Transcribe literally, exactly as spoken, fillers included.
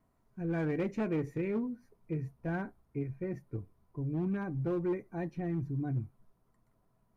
A la derecha de Zeus está Hefesto, con una doble hacha en su mano.